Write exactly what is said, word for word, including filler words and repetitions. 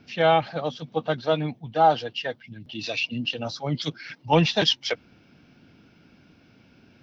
osób po tak zwanym udarze cieplnym, jakieś zaśnięcie na słońcu, bądź też